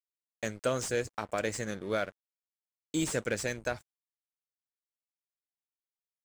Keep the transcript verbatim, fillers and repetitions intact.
Entonces aparece en el lugar y se presenta